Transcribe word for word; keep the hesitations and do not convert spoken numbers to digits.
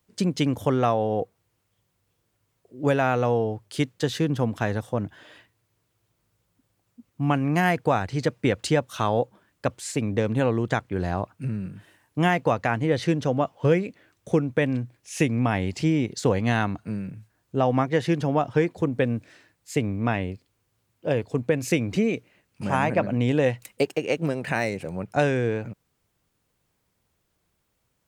จริงๆคนเราเวลาเราคิดจะชื่นชมใครสักคนมันง่ายกว่าที่จะเปรียบเทียบเขากับสิ่งเดิมที่เรารู้จักอยู่แล้วง่ายกว่าการที่จะชื่นชมว่าเฮ้ยคุณเป็นสิ่งใหม่ที่สวยงามเรามักจะชื่นชมว่าเฮ้ยคุณเป็นสิ่งใหม่เอ้ยคุณเป็นสิ่งที่คล้ายกับอันนี้เลย เอ็กซ์ เอ็กซ์ เอ็กซ์ เมืองไทยสมมติเออ